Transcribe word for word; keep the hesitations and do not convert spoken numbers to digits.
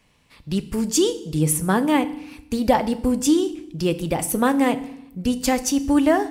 Dipuji, dia semangat. Tidak dipuji, dia tidak semangat. Dicaci pula,